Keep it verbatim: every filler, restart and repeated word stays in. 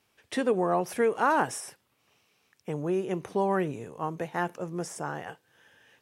to the world through us. And we implore you on behalf of Messiah